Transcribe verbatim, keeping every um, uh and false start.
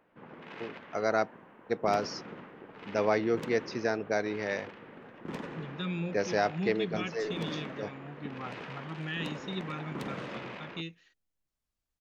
अगर आपके पास दवाइयों की अच्छी जानकारी है, एकदम मुंह की जैसे आप मुंह की केमिकल बात से छीन ली, एकदम मुंह की बात। मतलब मैं इसी के बारे में बताना चाह रहा था कि